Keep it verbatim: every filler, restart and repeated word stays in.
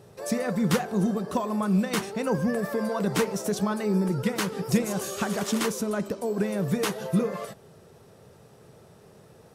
To every rapper who been calling my name, ain't no room for more debates, that's my name in the game. Damn, I got you missing like the old Anvil. Look.